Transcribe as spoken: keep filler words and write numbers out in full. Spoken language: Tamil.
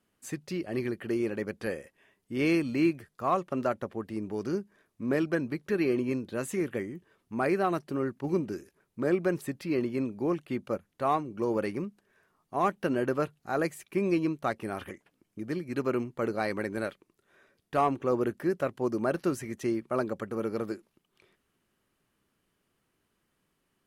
சிட்டி அணிகளுக்கிடையே நடைபெற்ற ஏ லீக் கால்பந்தாட்ட போட்டியின் போது மெல்பர்ன் விக்டரி அணியின் ரசிகர்கள் மைதானத்தினுள் புகுந்து மெல்பர்ன் சிட்டி அணியின் கோல் கீப்பர் டாம் குளோவரையும் ஆட்ட நடுவர் அலெக்ஸ் கிங்கையும் தாக்கினார்கள். இதில் இருவரும் படுகாயமடைந்தனர். டாம் குளோவருக்கு தற்போது மருத்துவ சிகிச்சை வழங்கப்பட்டு வருகிறது.